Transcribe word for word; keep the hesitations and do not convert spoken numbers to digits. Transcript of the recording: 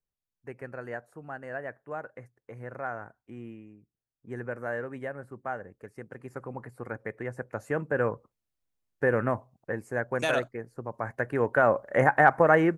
de que en realidad su manera de actuar es, es errada y, y el verdadero villano es su padre, que él siempre quiso como que su respeto y aceptación, pero, pero no, él se da cuenta de Claro, que su papá está equivocado. Es, es por ahí